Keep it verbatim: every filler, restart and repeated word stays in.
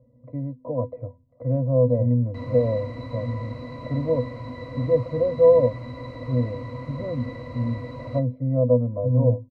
것 같아요. 그래서 네. 재밌는. 네. 네. 그리고 이게 그래서 그 지금 이 가장 중요하다는 말도. 음.